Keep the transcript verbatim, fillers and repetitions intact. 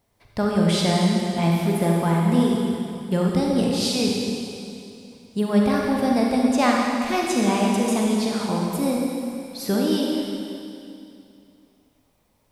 都有神来负责管理，油灯也是。因为大部分的灯架看起来就像一只猴子，所以